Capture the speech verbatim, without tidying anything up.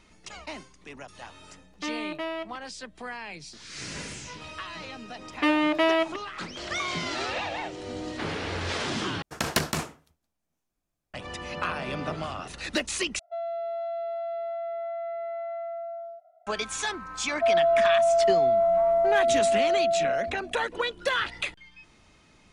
Can't be rubbed out. Gee, what a surprise. I am the terror, the fly. I am the moth that seeks. But it's some jerk in a costume. Not just any jerk, I'm Darkwing Duck.